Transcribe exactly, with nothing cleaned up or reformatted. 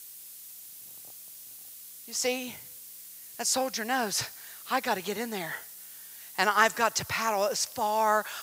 You see, that soldier knows, I got to get in there. And I've got to paddle as far